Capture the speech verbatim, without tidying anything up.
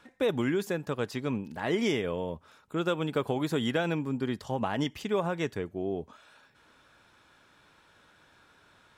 택배 물류센터가 지금 난리예요. 그러다 보니까 거기서 일하는 분들이 더 많이 필요하게 되고